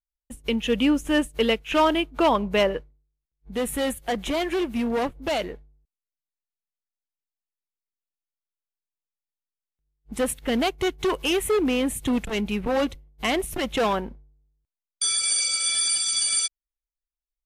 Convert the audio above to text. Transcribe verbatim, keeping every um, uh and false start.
introduces electronic gong bell. This is a general view of bell. Just connect it to A C mains two hundred twenty volt and switch on.